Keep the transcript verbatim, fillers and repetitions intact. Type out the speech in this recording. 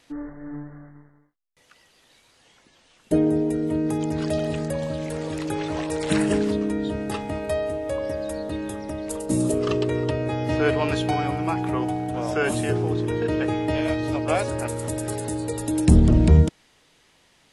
Third one this morning on the mackerel. Oh. thirty or forty to fifty. Yeah, it's not bad.